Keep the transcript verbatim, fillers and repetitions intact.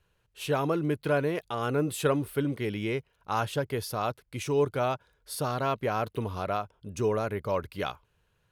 شیامل مترا نے آنندشرم فلم کے لیے آشا کے ساتھ کشور کا 'سارا پیار تمھارا' جوڑا ریکارڈ کیا۔